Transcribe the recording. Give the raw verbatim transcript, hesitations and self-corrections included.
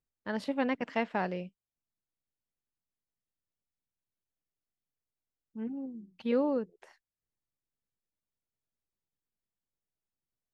انا شايفه انها كانت خايفه عليه. مم. كيوت.